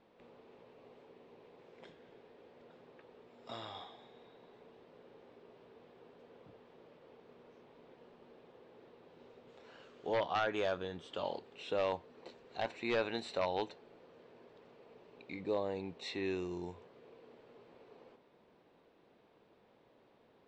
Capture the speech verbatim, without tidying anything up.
Well, I already have it installed. So, after you have it installed, you're going to